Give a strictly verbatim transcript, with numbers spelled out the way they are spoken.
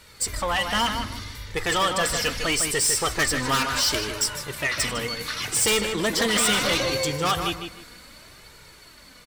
to collect that, because all it does is replace the slippers and lampshade, effectively. Same, literally the same thing, you do not need